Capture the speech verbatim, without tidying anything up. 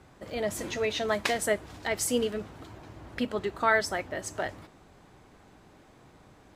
in a situation like this. I, I've seen even people do cars like this, but